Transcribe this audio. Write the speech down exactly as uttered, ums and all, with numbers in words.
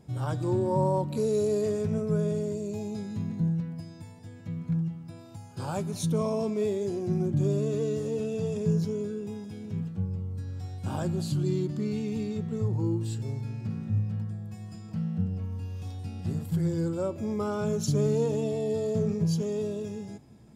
like a walk in the rain, like a storm in the desert, like a sleepy blue ocean. You fill up my senses.